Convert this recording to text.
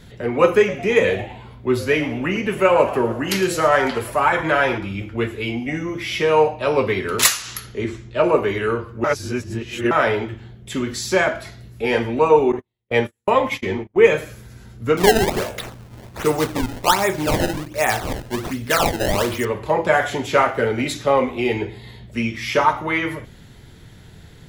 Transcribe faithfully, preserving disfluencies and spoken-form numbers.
And what they did was they redeveloped or redesigned the five ninety with a new shell elevator, a elevator was designed to accept and load and function with the mini-belt. So with the five ninety F, with the gun launch, you have a pump action shotgun, and these come in the Shockwave